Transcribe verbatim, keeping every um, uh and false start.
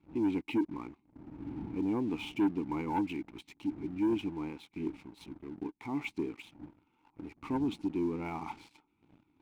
He was a cute man, and I understood that my object was to keep the news of my escape from St Gilbert Carstairs, and he promised to do what I asked.